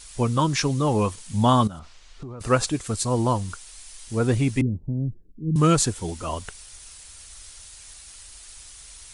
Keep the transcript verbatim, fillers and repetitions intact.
For none shall know of Mana, who hath rested for so long, whether he be a merciful God.